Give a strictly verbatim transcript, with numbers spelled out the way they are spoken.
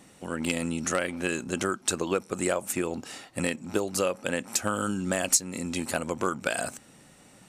Or again, you drag the, the dirt to the lip of the outfield and it builds up and it turned Matson into kind of a bird bath.